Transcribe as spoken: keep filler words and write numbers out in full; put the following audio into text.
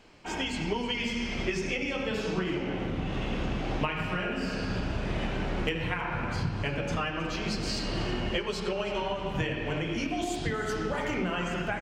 These movies, is any of this real? My friends, it happened at the time of Jesus. It was going on then. When the evil spirits recognized the fact